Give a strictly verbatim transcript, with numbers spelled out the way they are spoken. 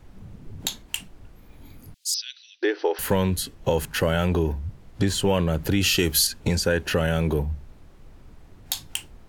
Circle dey for front of triangle. This one na three shapes inside triangle.